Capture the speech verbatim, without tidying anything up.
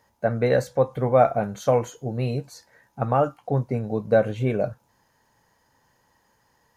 També es pot trobar en sòls humits amb alt contingut d'argila.